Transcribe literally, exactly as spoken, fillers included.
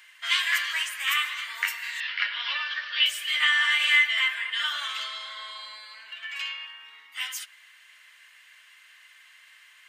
Never a place that holds, but holds a place that I have ever known. That's